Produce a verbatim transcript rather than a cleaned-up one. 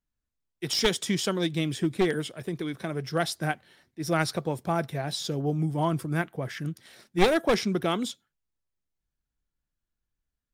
it's just two Summer League games. Who cares? I think that we've kind of addressed that these last couple of podcasts, so we'll move on from that question. The other question becomes,